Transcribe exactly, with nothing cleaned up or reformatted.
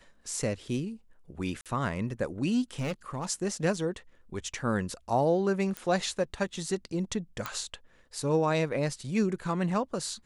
said he, "we find that we can't cross this desert, which turns all living flesh that touches it into dust. So I have asked you to come and help us.